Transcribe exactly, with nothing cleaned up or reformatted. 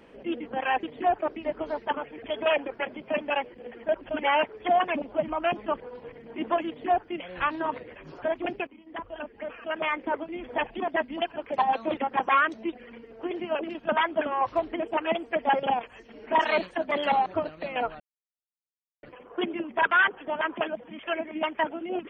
Sì, per riuscire a capire cosa stava succedendo, per difendere una azione. In quel momento i poliziotti hanno praticamente blindato la persona antagonista sia da dietro che da, che da davanti, quindi isolandolo completamente dal, dal resto del corteo. Quindi davanti, davanti allo striscione degli antagonisti